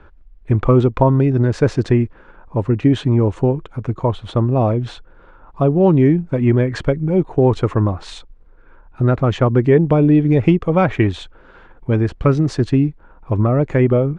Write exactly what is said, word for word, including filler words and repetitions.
impose upon me the necessity of reducing your fort at the cost of some lives, I warn you that you may expect no quarter from us, and that I shall begin by leaving a heap of ashes where this pleasant city of Maracaibo